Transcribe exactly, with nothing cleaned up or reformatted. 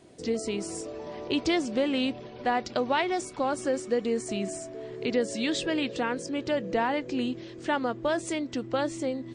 disease. It is believed that a virus causes the disease. It is usually transmitted directly from a person to person